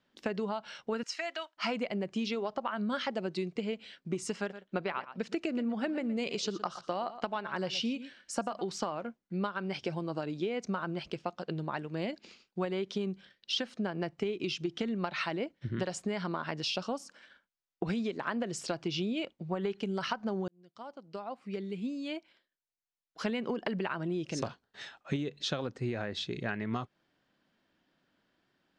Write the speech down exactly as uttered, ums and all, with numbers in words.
تفادوها وتتفادوا هيدي النتيجة، وطبعا ما حدا بده ينتهي بصفر مبيعات. بفتكر من المهم نناقش الأخطاء طبعا على شيء سبق وصار، ما عم نحكي هون نظريات، ما عم نحكي فقط إنه معلومات، ولكن شفنا نتائج بكل مرحلة درسناها مع هذا الشخص وهي اللي عندها الاستراتيجية، ولكن لاحظنا وين نقاط الضعف يلي هي خلينا نقول قلب العملية كلها. صح، هي شغلة هي هاي الشيء، يعني ما